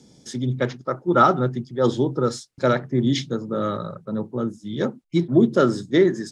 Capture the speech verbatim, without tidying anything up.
significativo que está curado, né? Tem que ver as outras características da, da neoplasia. E muitas vezes